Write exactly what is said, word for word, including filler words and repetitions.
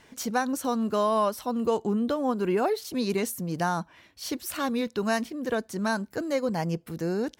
지방선거 선거 운동원으로 열심히 일했습니다. 십삼 일 동안 힘들었지만 끝내고 나니 뿌듯.